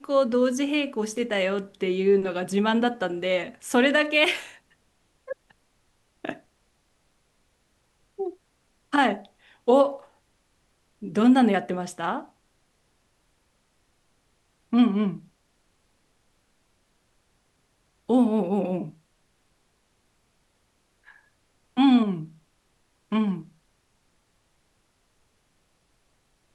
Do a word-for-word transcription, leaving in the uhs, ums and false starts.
校同時並行してたよっていうのが自慢だったんで、それだけはい。お、どんなのやってました？うんうん。おうおうおうおう。うん。うん。